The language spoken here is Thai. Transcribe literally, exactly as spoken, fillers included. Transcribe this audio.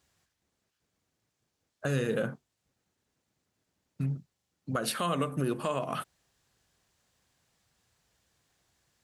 เออบัดช่อรถมือพ่อ